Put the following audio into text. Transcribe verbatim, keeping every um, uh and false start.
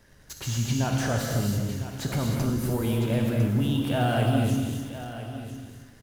Because you cannot trust him to come through for you every week. Uh, he's